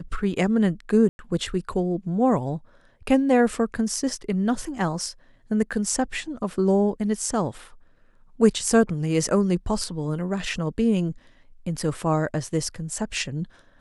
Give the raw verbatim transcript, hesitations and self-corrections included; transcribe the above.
The preeminent good which we call moral can therefore consist in nothing else than the conception of law in itself, which certainly is only possible in a rational being, in so far as this conception,